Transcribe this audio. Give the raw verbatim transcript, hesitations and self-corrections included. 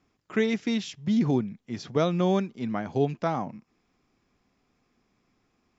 Crayfish Beehoon is well known in my hometown